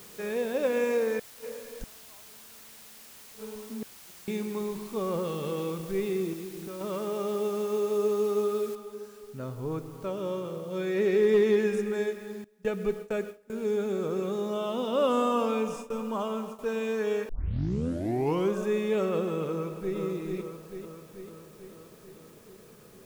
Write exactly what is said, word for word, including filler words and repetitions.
न होता इज़्न जब तक आसमां से वो ज़िया भी